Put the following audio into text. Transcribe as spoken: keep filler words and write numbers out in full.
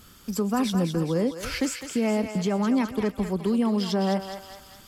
Bardzo ważne były wszystkie działania, które powodują, że